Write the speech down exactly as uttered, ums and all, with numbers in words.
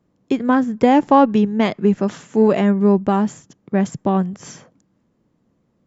it must therefore be met with a full and robust response